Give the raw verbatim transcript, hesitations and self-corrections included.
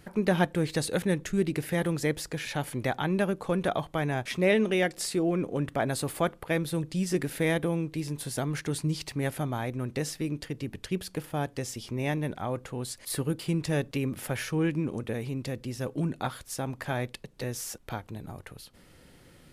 Der hat durch das Öffnen der Tür die Gefährdung selbst geschaffen. Der andere konnte auch bei einer schnellen Reaktion und bei einer Sofortbremsung diese Gefährdung, diesen Zusammenstoß nicht mehr vermeiden. Und deswegen tritt die Betriebsgefahr des sich nähernden Autos zurück hinter dem Verschulden oder hinter dieser Unachtsamkeit des parkenden Autos.